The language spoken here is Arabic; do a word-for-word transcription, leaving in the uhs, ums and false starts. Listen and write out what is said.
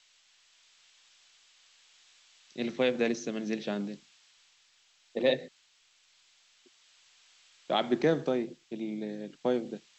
الفايف ده لسه ما نزلش عندنا. لا، عب بكام طيب ال- الفايف ده؟